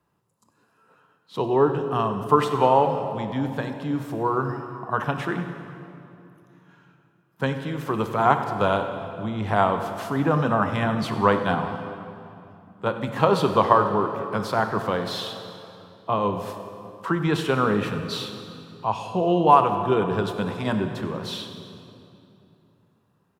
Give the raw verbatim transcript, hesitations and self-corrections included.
So Lord, um, first of all, we do thank you for our country. Thank you for the fact that we have freedom in our hands right now. That because of the hard work and sacrifice of previous generations, a whole lot of good has been handed to us.